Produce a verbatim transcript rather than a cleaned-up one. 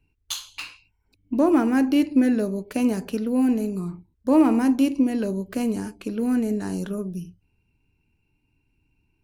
Boma madit me lobo Kenya kilwongo ni ngo? Boma madit me lobo Kenya kilwongo ni Nairobi.